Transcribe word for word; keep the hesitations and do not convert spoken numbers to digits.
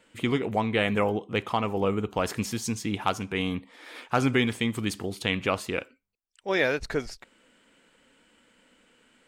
If you look at one game, they're all they're kind of all over the place. Consistency hasn't been hasn't been a thing for this Bulls team just yet. Well, yeah, that's because